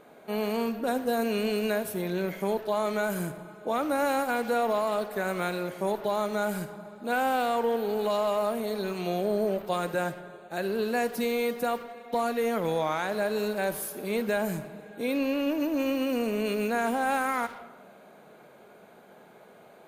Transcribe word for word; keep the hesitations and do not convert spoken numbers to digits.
لينبذن في الحطمة وما أدراك ما الحطمة نار الله الموقدة التي تطلع على الأفئدة إنها